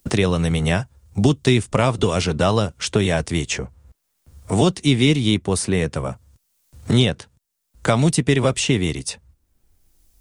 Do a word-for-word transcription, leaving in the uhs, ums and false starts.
смотрела на меня, будто и вправду ожидала, что я отвечу. Вот и верь ей после этого. Нет. Кому теперь вообще верить?